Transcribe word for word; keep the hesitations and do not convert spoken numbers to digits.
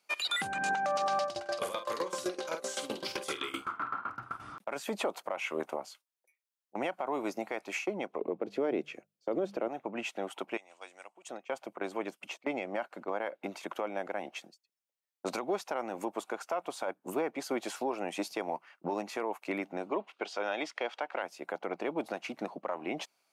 Вопросы от слушателей. Расцветет, спрашивает вас. У меня порой возникает ощущение противоречия. С одной стороны, публичные выступления Владимира Путина часто производят впечатление, мягко говоря, интеллектуальной ограниченности. С другой стороны, в выпусках «Статуса» вы описываете сложную систему балансировки элитных групп в персоналистской автократии, которая требует значительных управленческих